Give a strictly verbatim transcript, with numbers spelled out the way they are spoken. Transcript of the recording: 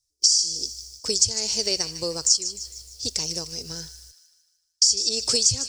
是开车的迄个人无目睭去改弄的吗？是伊开车